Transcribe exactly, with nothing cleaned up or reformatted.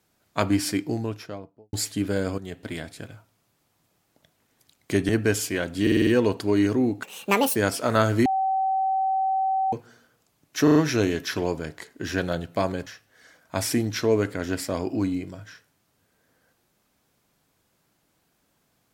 aby si umlčal pomstivého nepriateľa. Keď nebesia dielo tvojich rúk, na mesiac a na hviezdy, čože je človek, že naň pamätáš, a syn človeka, že sa ho ujímaš.